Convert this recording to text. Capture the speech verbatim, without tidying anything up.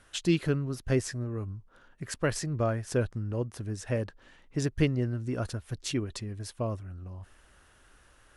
Steichen was pacing the room, expressing by certain nods of his head his opinion of the utter fatuity of his father-in-law.